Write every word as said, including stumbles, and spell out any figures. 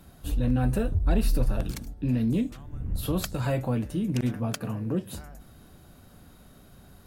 ለእናንተ አሪፍ ስጦታ አለ እነኚህ ሶስት ሃይ ኳሊቲ ግሬድ ባክግራውንዶች